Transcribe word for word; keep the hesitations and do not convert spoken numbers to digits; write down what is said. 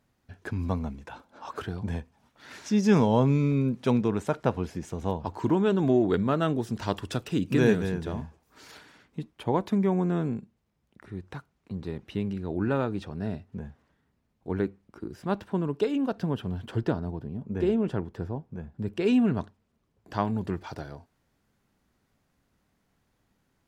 금방 갑니다. 아, 그래요? 네. 시즌 일 정도를 싹 다 볼 수 있어서. 아, 그러면은 뭐 웬만한 곳은 다 도착해 있겠네요, 네네네. 진짜. 이, 저 같은 경우는 그 딱 이제 비행기가 올라가기 전에 네. 원래 그 스마트폰으로 게임 같은 걸 저는 절대 안 하거든요. 네. 게임을 잘 못해서. 네. 근데 게임을 막 다운로드를 받아요.